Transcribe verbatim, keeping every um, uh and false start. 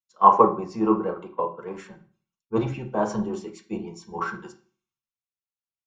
offered by Zero Gravity Corporation, very few passengers experience motion disorder.